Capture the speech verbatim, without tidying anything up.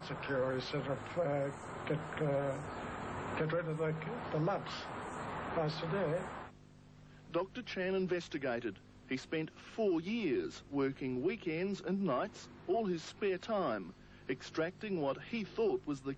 secure is sort of uh, get uh, get rid of the, the lumps twice a day. Doctor Chan investigated. He spent four years working weekends and nights, all his spare time, extracting what he thought was the